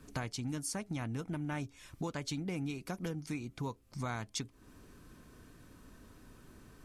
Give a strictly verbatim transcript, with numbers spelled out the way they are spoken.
tài chính ngân sách nhà nước năm nay, Bộ Tài chính đề nghị các đơn vị thuộc và trực